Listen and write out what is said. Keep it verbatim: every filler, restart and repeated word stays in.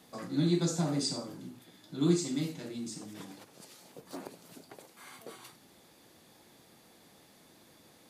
Non gli bastava i soldi, lui si mette ad insegnare.